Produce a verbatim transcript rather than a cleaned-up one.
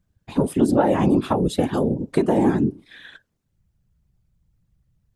وفلوس بقى يعني محوشاها وكده يعني.